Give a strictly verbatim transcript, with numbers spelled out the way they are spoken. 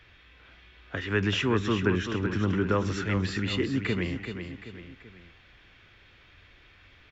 А тебя для чего создали, чтобы ты наблюдал за своими собеседниками?